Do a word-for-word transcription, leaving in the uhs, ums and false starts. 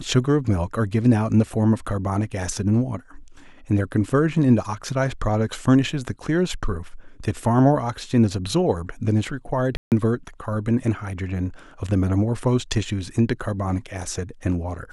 sugar of milk are given out in the form of carbonic acid and water, and their conversion into oxidized products furnishes the clearest proof that far more oxygen is absorbed than is required to convert the carbon and hydrogen of the metamorphosed tissues into carbonic acid and water.